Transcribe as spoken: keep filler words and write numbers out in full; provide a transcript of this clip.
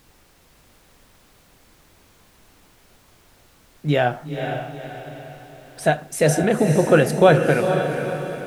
Ya. O sea, se asemeja un poco al squash, pero